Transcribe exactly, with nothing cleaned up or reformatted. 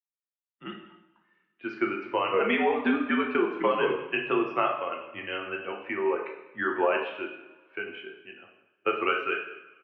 Just 'cause it's fun. I But mean, well, do do it till it's fun and until it's not fun, you know, and then don't feel like you're obliged to finish it, you know? That's what I say.